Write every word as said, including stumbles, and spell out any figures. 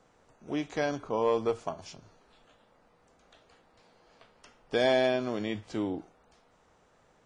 we can call the function. Then we need to